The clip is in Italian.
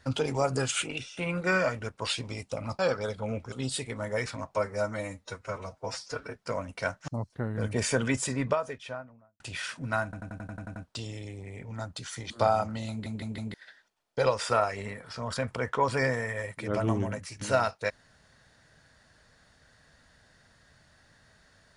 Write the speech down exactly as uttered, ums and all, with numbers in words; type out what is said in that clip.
quanto riguarda il phishing, hai due possibilità. Una è avere comunque servizi che magari sono a pagamento per la posta elettronica, Ok, perché i servizi di base hanno un anti, un anti, un anti-phishing, spamming, però sai, sono sempre cose che vanno gratuito. Mm. monetizzate.